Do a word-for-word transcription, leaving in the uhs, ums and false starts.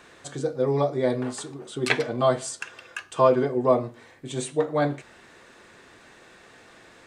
because they're all at the ends, so we can get a nice tidy little run. It's just when